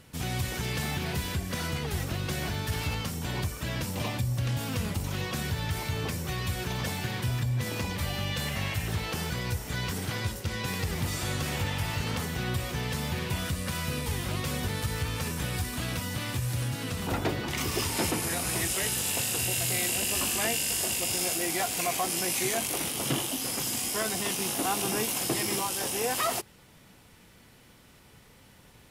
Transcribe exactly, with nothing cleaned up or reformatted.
Looking at the gap come up underneath here. Turn the handpiece underneath, again like that there.